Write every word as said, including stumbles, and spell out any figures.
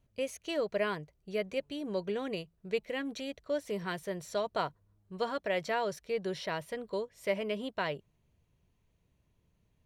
इसके उपरांत, यद्यपि मुगलों ने विक्रमजीत को सिंहासन सौंपा, वह प्रजा उसके दुःशासन को सह नहीं पाई।